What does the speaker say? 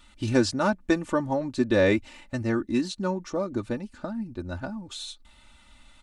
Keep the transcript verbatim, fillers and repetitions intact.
He has not been from home today, and there is no drug of any kind in the house."